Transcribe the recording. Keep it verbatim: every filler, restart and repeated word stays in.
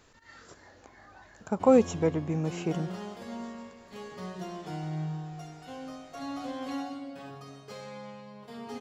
какой у тебя любимый фильм?